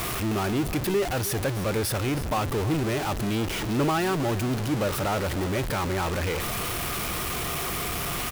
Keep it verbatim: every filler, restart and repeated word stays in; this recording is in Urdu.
یونانی کتنے عرصے تک بر صغیر پاک و ہند میں اپنی نمایاں موجودگی برقرار رکھنے میں کامیاب رہے؟